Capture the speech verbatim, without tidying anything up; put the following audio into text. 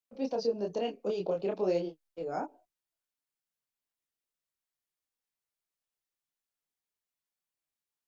propia estación de tren. Oye, ¿y cualquiera podía llegar?